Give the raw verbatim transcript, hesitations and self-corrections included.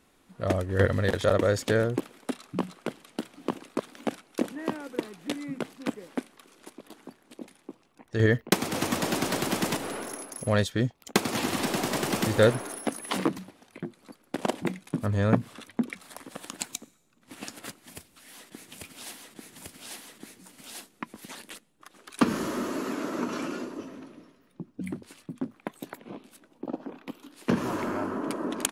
Oh, you're right. I'm gonna get shot at by a scav. They're here. One H P. He's dead. I'm healing.